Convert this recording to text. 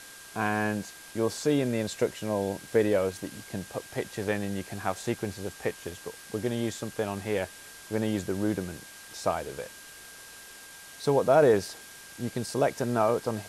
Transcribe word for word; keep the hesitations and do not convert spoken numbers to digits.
and you'll see in the instructional videos that you can put pictures in and you can have sequences of pictures, but we're going to use something on here. We're going to use the rudiment side of it. So what that is, you can select a note on